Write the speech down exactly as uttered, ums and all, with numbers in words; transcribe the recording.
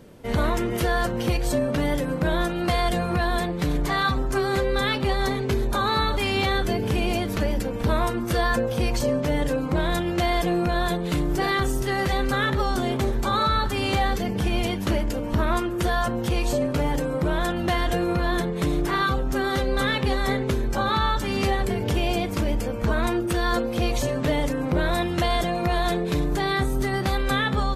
Pumped up kicks, you better run, better run. Outrun my gun. All the other kids with the pumped up kicks, you better run, better run. Faster than my bullet. All the other kids with the pumped up kicks, you better run, better run. Outrun my gun. All the other kids with the pumped up kicks, you better run, better run. Faster than my bullet.